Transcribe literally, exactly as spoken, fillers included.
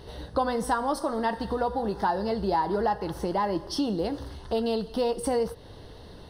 Comenzamos con un artículo publicado en el diario La Tercera de Chile, en el que se